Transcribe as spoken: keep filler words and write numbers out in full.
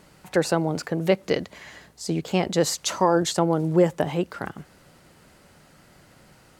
after someone's convicted. So you can't just charge someone with a hate crime.